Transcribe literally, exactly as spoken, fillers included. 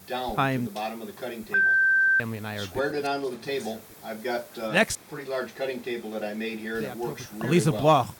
down I'm to the bottom of the cutting table. Family and I are squared it onto the table. I've got uh, a pretty large cutting table that I made here that works really Elisa well. Bloch.